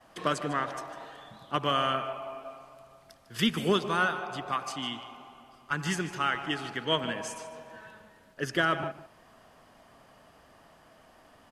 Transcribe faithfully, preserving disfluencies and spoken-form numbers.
Spaß gemacht. Aber wie groß war die Party an diesem Tag, Jesus geboren ist? Es gab